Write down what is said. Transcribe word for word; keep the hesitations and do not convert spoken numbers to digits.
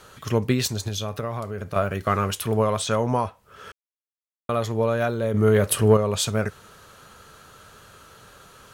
kun sulla on business, niin saat rahavirtaa eri kanavista. Sulla voi olla se oma, sulla voi olla jälleen myyjät, sulla voi olla se verkko.